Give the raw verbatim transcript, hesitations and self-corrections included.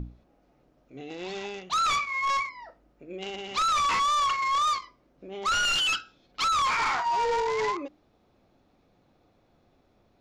Meh. Meh. Meh.